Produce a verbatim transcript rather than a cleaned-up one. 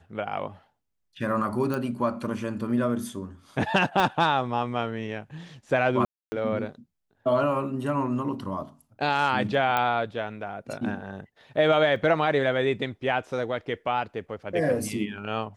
bravo. C'era una coda di quattrocentomila persone. Mamma mia, sarà dura allora. No, no, già non, non l'ho trovato. Ah, Sì, già, già sì. andata. Eh, eh. Eh, vabbè, però magari la vedete in piazza da qualche parte e poi fate Eh, casino, sì. no?